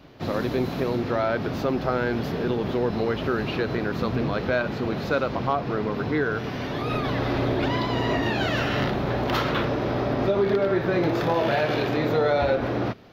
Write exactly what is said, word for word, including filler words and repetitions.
It's already been kiln dried, but sometimes it'll absorb moisture in shipping or something like that. So we've set up a hot room over here. So we do everything in small batches. These are uh,